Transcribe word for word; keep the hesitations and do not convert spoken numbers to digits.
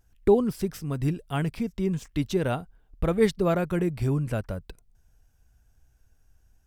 Tone six मधील आणखी तीन स्टिचेरा प्रवेशद्वाराकडे घेऊन जातात.